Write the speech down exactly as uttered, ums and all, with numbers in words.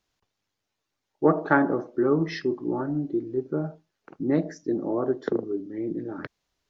What kind of blow should one deliver next in order to remain alive?